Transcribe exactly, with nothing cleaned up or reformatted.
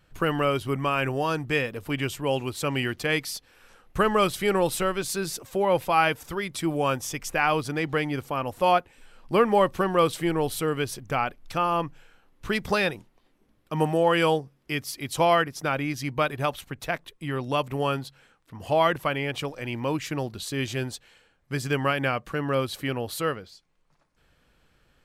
Primrose would mind one bit if we just rolled with some of your takes. Primrose Funeral Services, four oh five, three two one, six thousand. They bring you the final thought. Learn more at primrose funeral service dot com. Pre-planning a memorial, it's it's hard, it's not easy, but it helps protect your loved ones from hard financial and emotional decisions. Visit them right now at Primrose Funeral Service.